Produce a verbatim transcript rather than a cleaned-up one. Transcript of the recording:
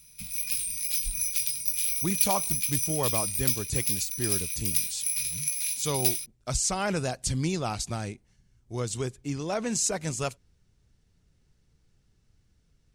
We've talked before about Denver taking the spirit of teams. Mm-hmm. So a sign of that to me last night was with eleven seconds left.